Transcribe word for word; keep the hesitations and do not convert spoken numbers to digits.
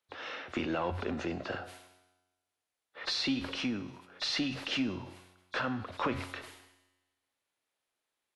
wie Laub im Winter. C Q, C Q, come quick.